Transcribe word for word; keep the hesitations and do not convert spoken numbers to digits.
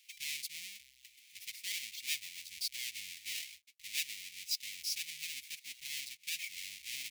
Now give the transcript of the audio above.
pounds more? If a four inch lever was installed in your door, the lever would withstand seven hundred fifty pounds of pressure on the end of